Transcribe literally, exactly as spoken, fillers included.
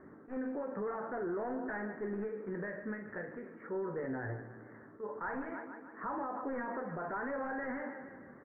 इनको थोड़ा सा लॉन्ग टाइम के लिए इन्वेस्टमेंट करके छोड़ देना है। तो आइए हम आपको यहाँ पर बताने वाले हैं